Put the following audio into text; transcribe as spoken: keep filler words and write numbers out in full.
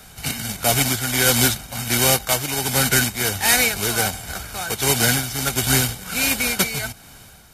काफी miss India miss दीवा काफी लोगों को ट्रेंड किया है, बच्चों को बहन कुछ नहीं है। जी जी जी